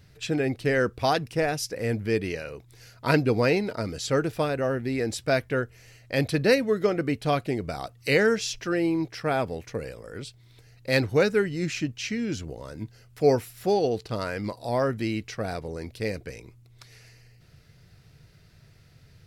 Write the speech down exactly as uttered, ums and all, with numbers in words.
And Care podcast and video. I'm Dwayne. I'm a certified R V inspector, and today we're going to be talking about Airstream travel trailers and whether you should choose one for full-time R V travel and camping.